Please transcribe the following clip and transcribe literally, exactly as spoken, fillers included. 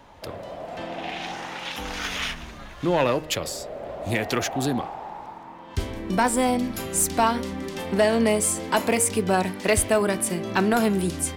No ale občas je trošku zima. Bazén, spa, wellness, apresky bar, restaurace a mnohem víc.